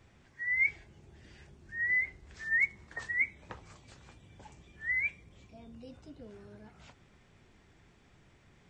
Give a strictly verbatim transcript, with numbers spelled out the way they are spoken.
Kayak begitu tuh.